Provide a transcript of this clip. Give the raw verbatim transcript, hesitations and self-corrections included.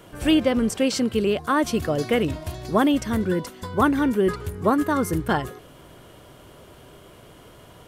Free demonstration के लिए आज ही कॉल करें one eight hundred one hundred one thousand पर।